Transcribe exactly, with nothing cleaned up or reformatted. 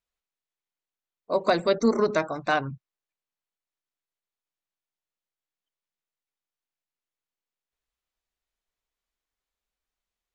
¿O cuál fue tu ruta? Contame.